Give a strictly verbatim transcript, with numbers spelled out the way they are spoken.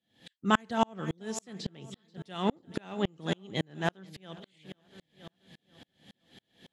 My daughter, listen to me. Don't go and glean in another field.